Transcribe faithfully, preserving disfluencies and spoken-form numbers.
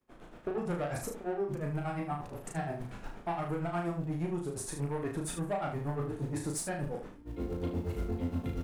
all the rest, all the nine out of ten, are relying on the users in order to survive, in order to be sustainable.